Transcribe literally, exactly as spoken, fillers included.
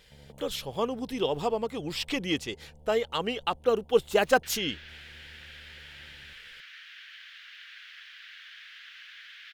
আপনার সহানুভূতির অভাব আমাকে উস্কে দিয়েছে, তাই আমি আপনার উপর চেঁচাচ্ছি।